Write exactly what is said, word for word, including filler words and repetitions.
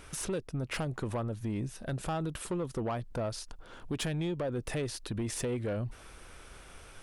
slit in the trunk of one of these, and found it full of the white dust, which I knew by the taste to be sago.